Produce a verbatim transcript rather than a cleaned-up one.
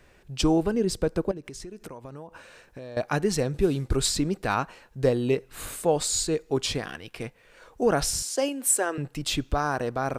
giovani rispetto a quelli che si ritrovano eh, ad esempio in prossimità delle fosse oceaniche. Ora, senza anticipare barra